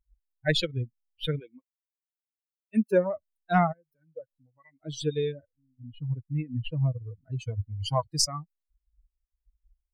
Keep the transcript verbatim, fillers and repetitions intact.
هاي شغله شغله انت قاعد عندك مباراه مؤجله من شهر اثنين من شهر اي شهر من شهر تسعة